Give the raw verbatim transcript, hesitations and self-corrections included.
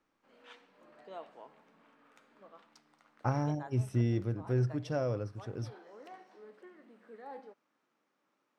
그래갖고 뭐가? Ay, sí, pues, pues he escuchado, la escucho. es-